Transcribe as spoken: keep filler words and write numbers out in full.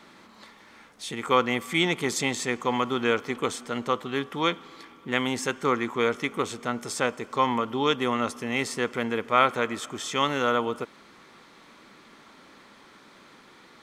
Si ricorda infine che, ai sensi del comma due dell'articolo settantotto del T U E, gli amministratori di cui all'articolo settantasette, comma due, devono astenersi dal prendere parte alla discussione e alla votazione